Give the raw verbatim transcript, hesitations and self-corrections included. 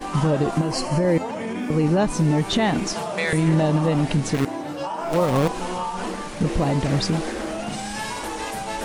but it must very lessen their chance of marrying men of any consideration in the world, replied Darcy.